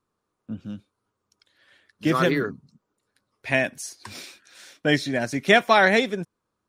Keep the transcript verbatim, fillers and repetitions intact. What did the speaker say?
Mm-hmm. Give him here. Pence. Thanks, you Nasty. Campfire Haven